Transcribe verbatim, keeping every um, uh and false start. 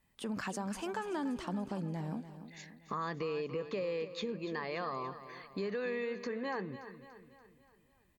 좀 가장 생각나는 단어가 있나요? 아, 네, 몇 개 기억이 나요. 예를 들면